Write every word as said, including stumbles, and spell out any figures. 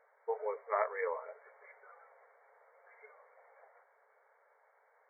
what was not realized.